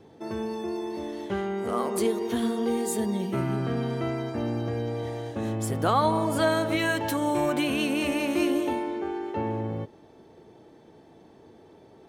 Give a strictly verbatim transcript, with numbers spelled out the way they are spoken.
Grandir par les années, c'est dans un vieux taudis.